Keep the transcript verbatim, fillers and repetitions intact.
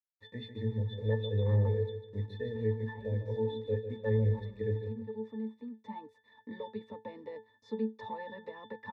Think Tanks, Lobbyverbände sowie teure Werbekampagnen.